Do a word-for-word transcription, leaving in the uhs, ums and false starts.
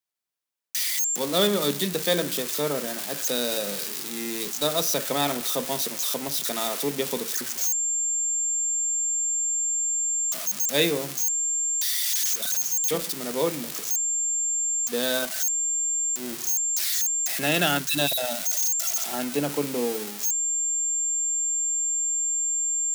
والله الجيل ده فعلا مش هيتكرر يعني، حتى ي- ده أثر كمان على منتخب مصر. منتخب مصر كان على طول بياخد الخطوة. أيوه. شفت، ما أنا بقول لك ده. مم. احنا هنا عندنا عندنا كله.